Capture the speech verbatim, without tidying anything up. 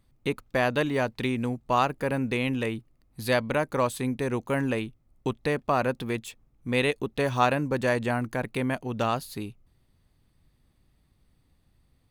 ਇੱਕ ਪੈਦਲ ਯਾਤਰੀ ਨੂੰ ਪਾਰ ਕਰਨ ਦੇਣ ਲਈ ਜ਼ੈਬਰਾ ਕਰਾਸਿੰਗ 'ਤੇ ਰੁਕਣ ਲਈ ਉੱਤੇ ਭਾਰਤ ਵਿੱਚ ਮੇਰੇ ਉੱਤੇ ਹਾਰਨ ਵਜਾਏ ਜਾਣ ਕਰਕੇ ਮੈਂ ਉਦਾਸ ਸੀ।